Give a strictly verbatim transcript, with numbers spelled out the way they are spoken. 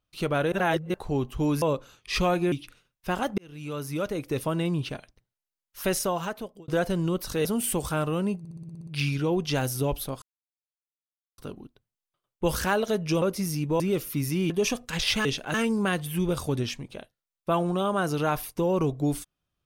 که برای رعایت توضیح شاگرد فقط به ریاضیات اکتفا نمی‌کرد. فصاحت و قدرت نطق از اون سخنرانی گیرا و جذاب ساخته بود. با خلق جملاتی زیبایی فیزیک داشت قشنگش انگ مجذوب خودش میکرد و اونا هم از رفتار و گفت